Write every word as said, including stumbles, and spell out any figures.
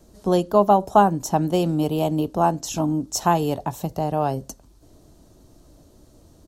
Ble gofal plant am ddim i rieni blant rhwng tair a phedair oed.